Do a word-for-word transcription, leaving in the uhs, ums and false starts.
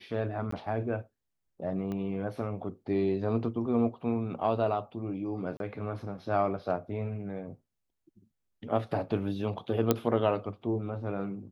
مش شايل هم حاجة. يعني مثلا كنت زي ما انت بتقول كده، ممكن اقعد العب طول اليوم، اذاكر مثلا ساعة ولا ساعتين، افتح التلفزيون، كنت بحب اتفرج على كرتون مثلا.